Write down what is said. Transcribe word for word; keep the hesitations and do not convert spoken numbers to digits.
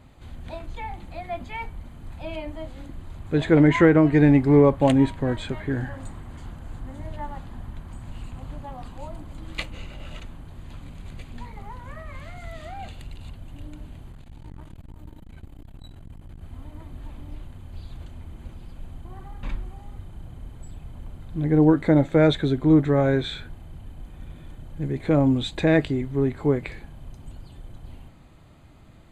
And and the jet and the. I just gotta make sure I don't get any glue up on these parts up here. I gotta work kind of fast because the glue dries. It becomes tacky really quick.